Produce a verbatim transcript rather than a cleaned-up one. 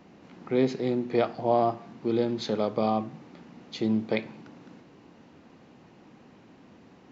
Grace Yin Peck Ha William Shellabear Chin Peng